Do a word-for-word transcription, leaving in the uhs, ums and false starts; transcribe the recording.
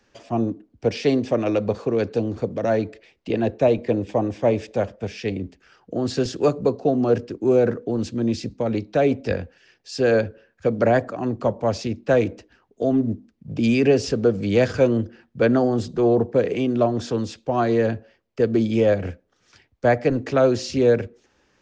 van persent van hulle begroting gebruik teen 'n teiken van vyftig persent. Ons is ook bekommerd oor ons munisipaliteite se gebrek aan kapasiteit om diere se beweging binne ons dorpe en langs ons paaie te beheer. Back and closure